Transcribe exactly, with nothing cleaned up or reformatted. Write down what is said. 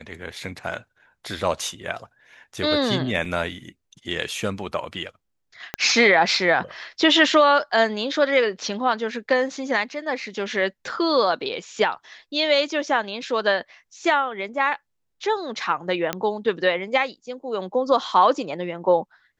这个生产制造企业了，结果今嗯。年呢也也宣布倒闭了。是啊，是啊，就是说，嗯、您说的这个情况，就是跟新西兰真的是就是特别像，因为就像您说的，像人家正常的员工，对不对？人家已经雇佣工作好几年的员工，